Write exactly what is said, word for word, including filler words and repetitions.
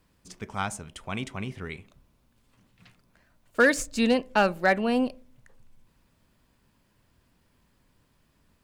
to the class of twenty twenty-three. First student of Red Wing